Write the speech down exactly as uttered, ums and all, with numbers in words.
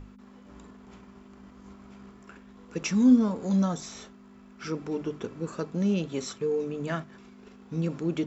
Почему у нас же будут выходные, если у меня не будет